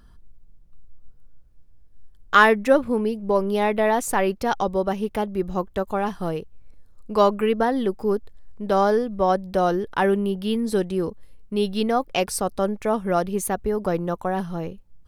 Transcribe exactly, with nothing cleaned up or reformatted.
আৰ্দ্ৰভূমিক বঙিয়াৰ দ্বাৰা চাৰিটা অৱবাহিকাত বিভক্ত কৰা হয়, গগ্ৰিবাল লোকুট, দল, বট দল আৰু নিগিন যদিও নিগিনক এক স্বতন্ত্ৰ হ্ৰদ হিচাপেও গণ্য কৰা হয়।